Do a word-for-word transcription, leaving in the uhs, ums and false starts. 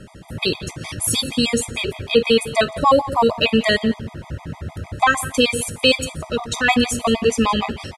eight. Cities, it is the focal and the fastest speed of Chinese on this moment.